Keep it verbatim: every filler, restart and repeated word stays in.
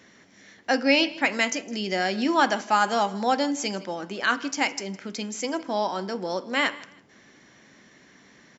A great pragmatic leader, you are the father of modern Singapore, the architect in putting Singapore on the world map.